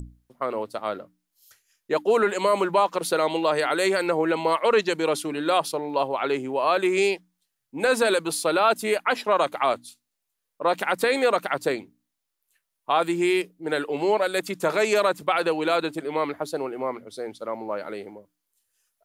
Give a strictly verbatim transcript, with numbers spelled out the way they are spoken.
سبحانه وتعالى. يقول الإمام الباقر سلام الله عليه أنه لما عرج برسول الله صلى الله عليه وآله نزل بالصلاة عشر ركعات، ركعتين ركعتين. هذه من الأمور التي تغيرت بعد ولادة الإمام الحسن والإمام الحسين سلام الله عليهما.